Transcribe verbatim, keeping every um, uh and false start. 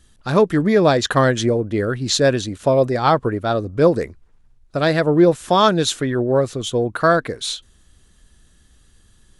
"I hope you realize, Carnesy, old dear," he said as he followed the operative out of the building, "that I have a real fondness for your worthless old carcass."